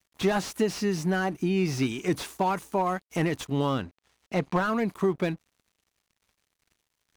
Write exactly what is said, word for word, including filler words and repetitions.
Justice is not easy. It's fought for and it's won. At Brown and Crouppen,